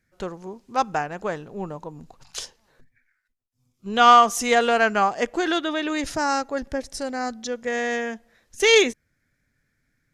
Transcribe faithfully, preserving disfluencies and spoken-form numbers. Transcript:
Doctor Who? Va bene, quello, uno comunque. No, sì, allora no. È quello dove lui fa quel personaggio che... Sì,